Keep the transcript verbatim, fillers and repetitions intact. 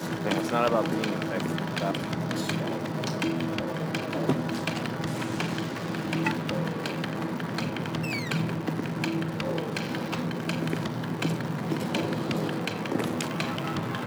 Okay, it's not about being effective. It's about